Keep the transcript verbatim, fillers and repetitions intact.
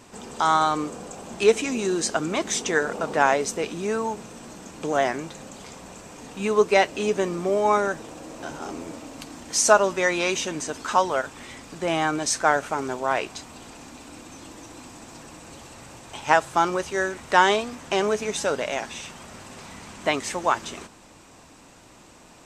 Um, if you use a mixture of dyes that you blend, you will get even more um, subtle variations of color than the scarf on the right. Have fun with your dyeing and with your soda ash. Thanks for watching.